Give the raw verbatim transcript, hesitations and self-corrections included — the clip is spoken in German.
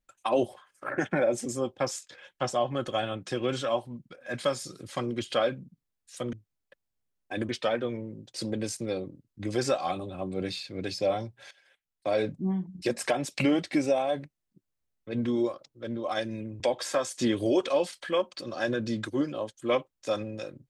Auch. Also, so passt passt auch mit rein und theoretisch auch etwas von Gestalt von eine Gestaltung, zumindest 'ne gewisse Ahnung haben, würde ich würde ich sagen. Weil Mhm. jetzt ganz blöd gesagt, wenn du wenn du einen Box hast, die rot aufploppt und eine, die grün aufploppt, dann, äh